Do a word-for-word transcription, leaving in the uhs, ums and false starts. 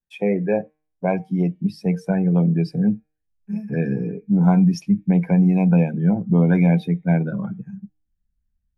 şeyde belki yetmiş seksen yıl öncesinin e, mühendislik mekaniğine dayanıyor. Böyle gerçekler de var yani.